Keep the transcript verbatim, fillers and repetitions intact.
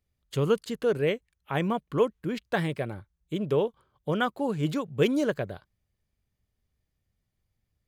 ᱪᱚᱞᱚᱛ ᱪᱤᱛᱟᱹᱨ ᱨᱮ ᱟᱭᱢᱟ ᱯᱞᱚᱴ ᱴᱩᱭᱤᱥᱴ ᱛᱟᱦᱮᱸ ᱠᱟᱱᱟ ! ᱤᱧ ᱫᱚ ᱚᱱᱟ ᱠᱚ ᱦᱤᱡᱩᱜ ᱵᱟᱹᱧ ᱧᱮᱞ ᱟᱠᱟᱫᱟ ᱾